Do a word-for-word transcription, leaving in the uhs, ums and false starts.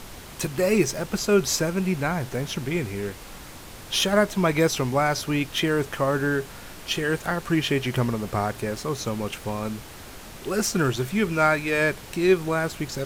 Today is episode seventy-nine. Thanks for being here. Shout out to my guests from last week, Cherith Carter. Cherith, I appreciate you coming on the podcast. That was so much fun. Listeners, if you have not yet, give last week's